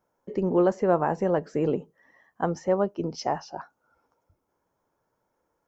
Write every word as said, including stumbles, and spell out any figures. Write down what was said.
Ha tingut la seva base a l'exili, amb seu a Kinshasa.